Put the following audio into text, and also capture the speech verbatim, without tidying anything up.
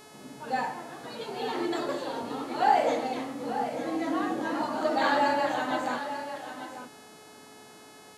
Enggak.